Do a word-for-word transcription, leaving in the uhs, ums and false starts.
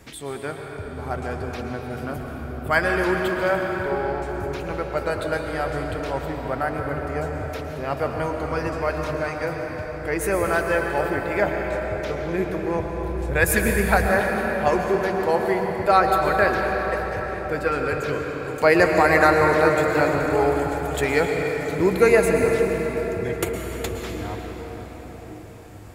सो इधर बाहर गए थे घूमने फिरने, फाइनली उठ चुका है। तो उठने पे पता चला कि यहाँ पे जो कॉफ़ी बनानी पड़ती है। तो यहाँ पे अपने को कमल जी बाजी सिखाएंगे कैसे बनाते हैं कॉफ़ी, ठीक है। तो पूरी तुमको रेसिपी दिखाते हैं, how to make coffee in Taj hotel. तो चलो लेट्स गो। पहले पानी डालना होता है जितना तुमको चाहिए। दूध का या सिंगल